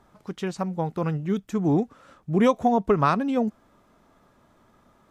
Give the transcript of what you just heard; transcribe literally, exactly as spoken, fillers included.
구칠삼공 또는 유튜브 무료 콩 어플 많은 이용